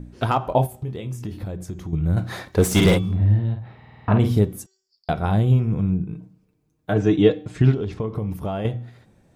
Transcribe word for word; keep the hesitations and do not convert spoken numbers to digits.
habe oft mit Ängstlichkeit zu tun, ne? Dass die denken, hä, kann ich jetzt rein? Und also ihr fühlt euch vollkommen frei.